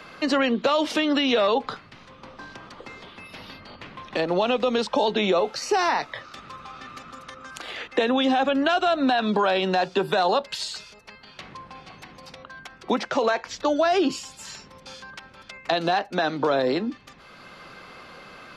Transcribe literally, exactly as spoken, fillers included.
are engulfing the yolk, and one of them is called the yolk sac. Then we have another membrane that develops, which collects the wastes. And that membrane